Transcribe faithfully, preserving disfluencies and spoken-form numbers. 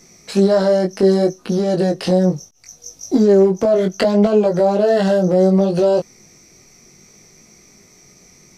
यह है कि ये देखें, ये ऊपर कैंडल लगा रहे हैं भाई मद्रास